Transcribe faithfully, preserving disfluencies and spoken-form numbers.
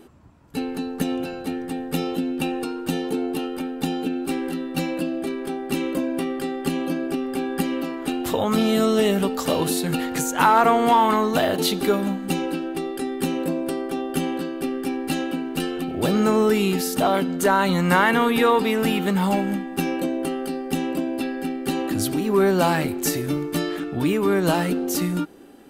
Pull me a little closer, 'cause I don't wanna let you go. When the leaves start dying, I know you'll be leaving home. 'Cause we were like two, we were like two.